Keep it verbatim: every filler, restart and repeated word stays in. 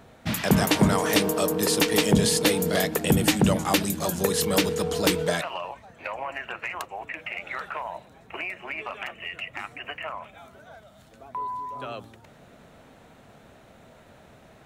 At that point, I'll hang up, disappear, and just stay back. And if you don't, I'll leave a voicemail with the playback. Hello, no one is available to take your call. Please leave a message after the tone. Dub.